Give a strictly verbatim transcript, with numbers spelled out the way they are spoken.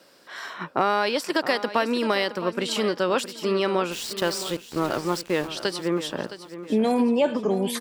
А есть ли какая-то помимо этого причина того, что ты не можешь сейчас жить в Москве? Что тебе мешает? Ну, мне грустно.